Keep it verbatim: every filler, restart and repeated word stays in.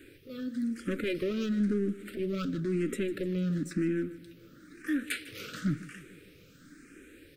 Okay, go ahead and do, you want to do your Ten Commandments, ma'am?